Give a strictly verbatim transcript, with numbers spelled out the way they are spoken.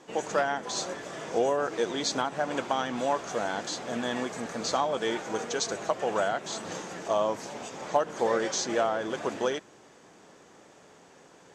cracks, or at least not having to buy more cracks, and then we can consolidate with just a couple racks of hardcore H C I liquid blade.